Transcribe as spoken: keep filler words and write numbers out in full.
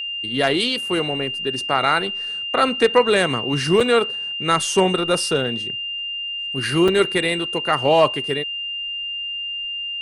E aí foi o momento deles pararem para não ter problema. O Júnior na sombra da Sandy. O Júnior querendo tocar rock, querendo